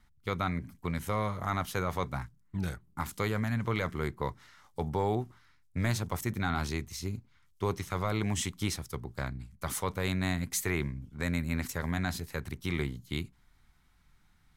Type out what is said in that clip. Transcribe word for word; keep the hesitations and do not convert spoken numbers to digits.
και όταν κουνηθώ άναψε τα φώτα. Ναι. Αυτό για μένα είναι πολύ απλοϊκό. Ο Μπόου μέσα από αυτή την αναζήτηση του ότι θα βάλει μουσική σε αυτό που κάνει. Τα φώτα είναι extreme, δεν είναι, είναι φτιαγμένα σε θεατρική λογική.